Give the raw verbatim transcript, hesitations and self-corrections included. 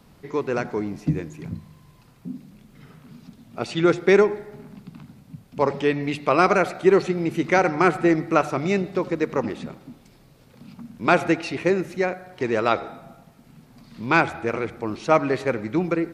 de la coincidencia. Así lo espero, porque en mis palabras quiero significar más de emplazamiento que de promesa, más de exigencia que de halago, más de responsable servidumbre